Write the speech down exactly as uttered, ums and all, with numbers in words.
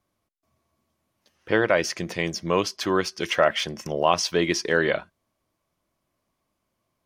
Paradise contains most tourist attractions in the Las Vegas area.